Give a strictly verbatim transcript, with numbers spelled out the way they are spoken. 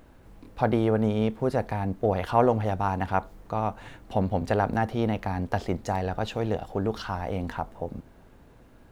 พอดีวันนี้ผู้จัดการป่วยเข้าโรงพยาบาลนะครับก็ผมผมจะรับหน้าที่ในการตัดสินใจแล้วก็ช่วยเหลือคุณลูกค้าเองครับผม